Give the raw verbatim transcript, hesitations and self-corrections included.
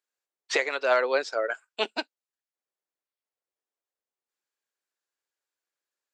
Si es que no te da vergüenza, ¿verdad?